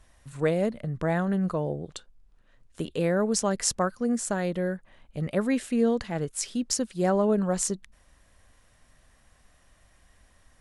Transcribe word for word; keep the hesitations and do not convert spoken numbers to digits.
red and brown and gold. The air was like sparkling cider, and every field had its heaps of yellow and russet.